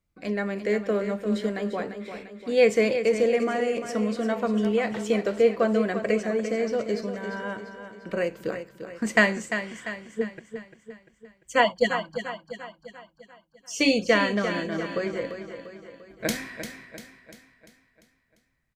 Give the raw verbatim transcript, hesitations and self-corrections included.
En la mente de todos no funciona igual. Y ese, ese lema de somos una familia, siento que cuando una empresa dice eso es una red flag. O sea, es- o sea, ya, sí, ya, no, no, no, no puede ser.